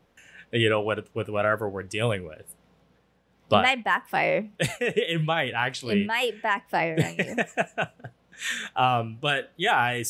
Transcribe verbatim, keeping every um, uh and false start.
you know, with with whatever we're dealing with. But it might backfire. It might actually. It might backfire on you. um, but yeah, I